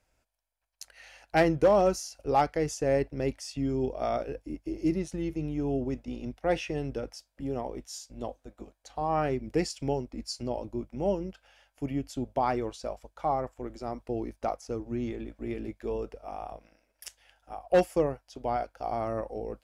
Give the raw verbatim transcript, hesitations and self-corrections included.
and thus, like I said, makes you uh, it is leaving you with the impression that, you know, it's not the good time this month, it's not a good month for you to buy yourself a car, for example, if that's a really really good um, uh, offer to buy a car, or